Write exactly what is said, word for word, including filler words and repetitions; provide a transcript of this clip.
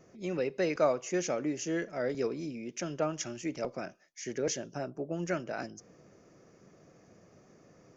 因为被告缺少律师而有益于正当程序条款，使得审判不公正的案件。